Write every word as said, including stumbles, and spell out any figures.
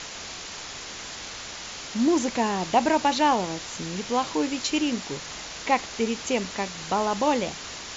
Музыка, добро пожаловать, неплохую вечеринку, как перед тем, как балаболе.